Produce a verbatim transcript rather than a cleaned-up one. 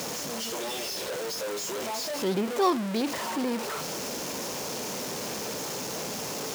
Little Big Flip.